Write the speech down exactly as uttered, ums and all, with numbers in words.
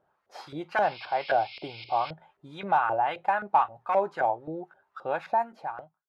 其站台的顶棚以马来甘榜高脚屋和山墙